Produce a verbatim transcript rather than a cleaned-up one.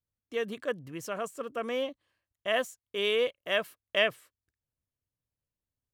सप्तत्यधिकद्विसहस्रतमे S A F F